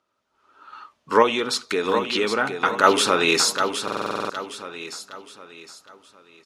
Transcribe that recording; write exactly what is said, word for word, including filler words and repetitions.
Rogers quedó en quiebra a causa de esto.